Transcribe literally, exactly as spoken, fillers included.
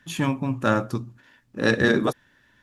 tinha um contato. É, é,